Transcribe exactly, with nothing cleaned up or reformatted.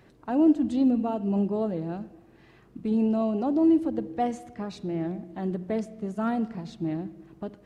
I want to dream about Mongolia being known not only for the best cashmere and the best designed cashmere, but